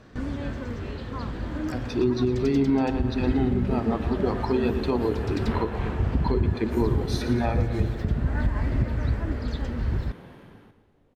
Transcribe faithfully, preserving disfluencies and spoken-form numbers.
Ati “Ingengo y'imari njya numva avuga ko yatowe uko itegurwa sinabimenye.